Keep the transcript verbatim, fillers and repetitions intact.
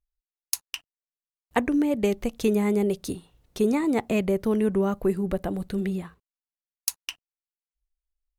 Andũ mendete Kĩnyanya nĩkĩ? Kĩnyanya endetwo nĩ ũndũ wa kwĩhumba ta mũtumia.